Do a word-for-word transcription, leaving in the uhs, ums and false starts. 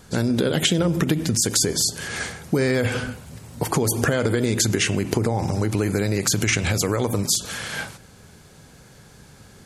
and actually an unpredicted success. We're, of course, proud of any exhibition we put on, and we believe that any exhibition has a relevance.